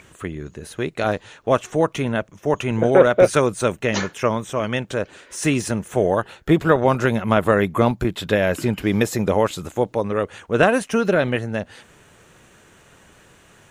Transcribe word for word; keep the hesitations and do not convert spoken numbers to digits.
for you this week. I watched fourteen, fourteen more episodes of Game of Thrones, so I'm into season four. People are wondering, am I very grumpy today? I seem to be missing the horses, the football in the road. Well, that is true that I'm missing them.